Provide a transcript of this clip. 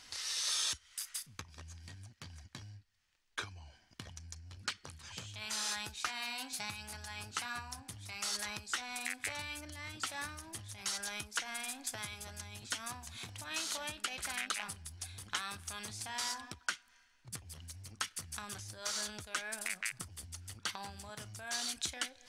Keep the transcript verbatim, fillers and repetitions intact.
Come on. Shang-a-lang, shang, shang-a-lang, shang, shang-a-lang, shang, shang-a-lang, shang, shang-a-lang, shang, shang-a-lang, shang, twinkle, daytime shang. I'm from the south. I'm a southern girl, home of the burning church.